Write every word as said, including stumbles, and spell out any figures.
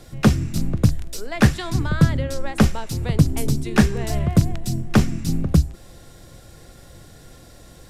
Let your mind rest, my friend, and do it.